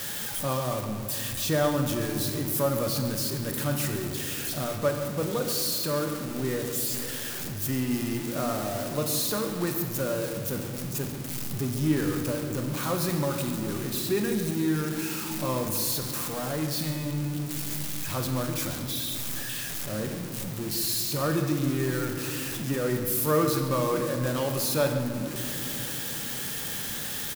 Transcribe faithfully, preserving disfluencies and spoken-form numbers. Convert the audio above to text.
um, challenges in front of us in this in the country. Uh, but but let's start with the uh, let's start with the the the, the year, the, the housing market year. It's been a year of surprising housing market trends. Right? We started the year, you know, in frozen mode, and then all of a sudden,